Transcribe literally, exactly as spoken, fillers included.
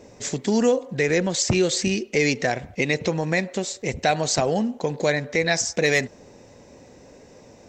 Futuro debemos sí o sí evitar. En estos momentos estamos aún con cuarentenas preventivas.